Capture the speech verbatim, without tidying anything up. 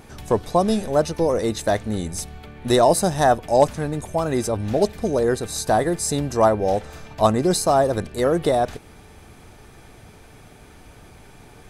For plumbing, electrical, or H V A C needs. They also have alternating quantities of multiple layers of staggered seam drywall on either side of an air gap